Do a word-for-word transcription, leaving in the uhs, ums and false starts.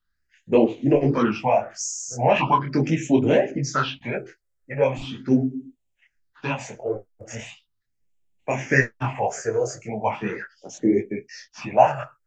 Donc, ils n'ont pas le choix. Moi, je crois plutôt qu'il faudrait qu'ils sachent qu'ils doivent surtout faire ce qu'on dit. Pas faire forcément ce qu'ils n'ont pas faire. Parce que c'est là